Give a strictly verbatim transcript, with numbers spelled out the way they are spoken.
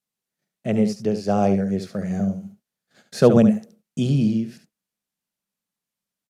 and its desire is for him. So when Eve